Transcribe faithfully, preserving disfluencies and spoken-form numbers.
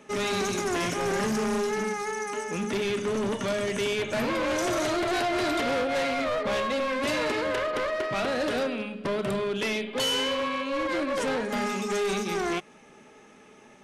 திருவடி பணிந்து பரம்பொருளை